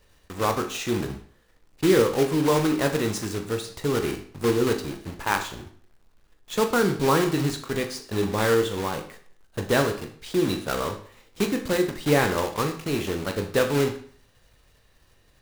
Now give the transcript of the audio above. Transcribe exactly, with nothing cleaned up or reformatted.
Robert Schumann. Here, overwhelming evidences of versatility, virility, and passion. Chopin blinded his critics and admirers alike. A delicate, puny fellow, he could play the piano on occasion like a devil in